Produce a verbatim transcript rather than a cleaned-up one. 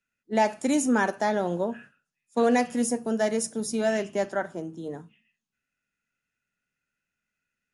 La actriz Marta Longo fue una actriz secundaria exclusiva del teatro argentino.